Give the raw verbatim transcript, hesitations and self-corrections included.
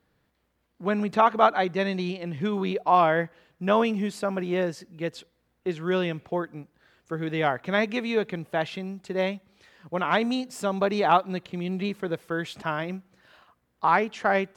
when we talk about identity and who we are, knowing who somebody is gets is really important for who they are. Can I give you a confession today? When I meet somebody out in the community for the first time, I try